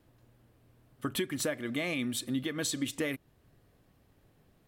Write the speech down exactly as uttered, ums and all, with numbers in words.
for two consecutive games, and you get Mississippi State